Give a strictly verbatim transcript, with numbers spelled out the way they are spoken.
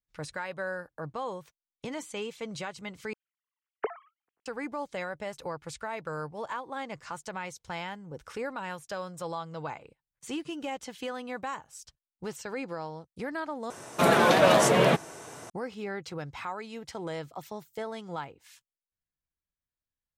prescriber, or both in a safe and judgment-free. Cerebral therapist or prescriber will outline a customized plan with clear milestones along the way, so you can get to feeling your best. With Cerebral, you're not alone. We're here to empower you to live a fulfilling life.